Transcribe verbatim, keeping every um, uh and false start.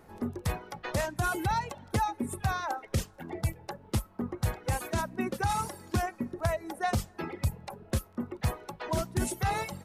And I like your style. You got me going crazy. Won't you stay